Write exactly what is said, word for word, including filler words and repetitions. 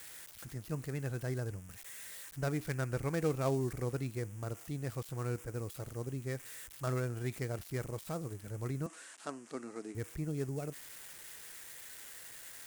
Atención que viene retaíla de nombre. David Fernández Romero, Raúl Rodríguez Martínez, José Manuel Pedrosa Rodríguez, Manuel Enrique García Rosado, que es Remolino, Antonio Rodríguez Pino y Eduardo